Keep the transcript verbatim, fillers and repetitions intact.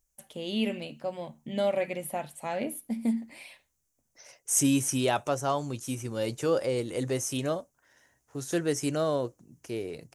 que irme, como no regresar, ¿sabes? Sí, sí, ha pasado muchísimo. De hecho, el, el vecino, justo el vecino que,